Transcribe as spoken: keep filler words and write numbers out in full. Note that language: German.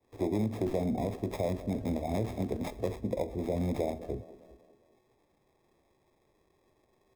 berühmt für seinen ausgezeichneten Reif und entsprechend auch für seine Werke.